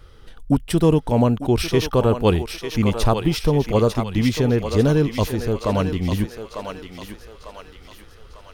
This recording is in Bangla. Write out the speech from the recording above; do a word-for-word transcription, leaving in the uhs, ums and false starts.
উচ্চতর কমান্ড কোর্স শেষ করার পরে তিনি ছাব্বিশতম পদাতিক ডিভিশনের জেনারেল অফিসার কমান্ডিং নিযুক্ত।